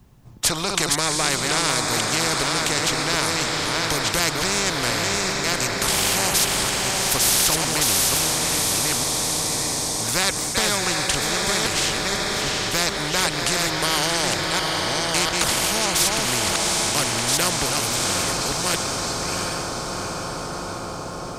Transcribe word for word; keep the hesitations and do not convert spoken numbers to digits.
to look at my life now and go, yeah, but look at you now. But back then, man, it cost for so many. That failing to finish, that not giving my all, it cost me a number of money.